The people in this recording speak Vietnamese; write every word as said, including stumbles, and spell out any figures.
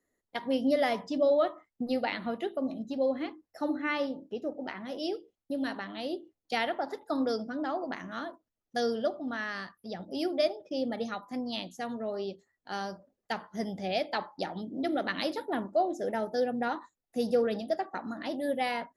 Đặc biệt như là Chibu á, nhiều bạn hồi trước công nhận Chibu hát không hay, kỹ thuật của bạn ấy yếu, nhưng mà bạn ấy Trà rất là thích con đường phấn đấu của bạn đó, từ lúc mà giọng yếu đến khi mà đi học thanh nhạc xong rồi uh, tập hình thể, tập giọng, nhưng là bạn ấy rất là có sự đầu tư trong đó. Thì dù là những cái tác phẩm mà ấy đưa ra